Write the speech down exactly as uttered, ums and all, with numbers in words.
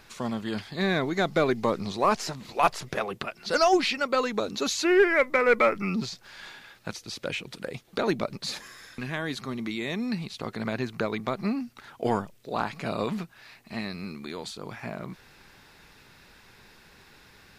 in front of you. Yeah, we got belly buttons. Lots of, lots of belly buttons. An ocean of belly buttons. A sea of belly buttons. That's the special today. Belly buttons. And Harry's going to be in. He's talking about his belly button, or lack of. And we also have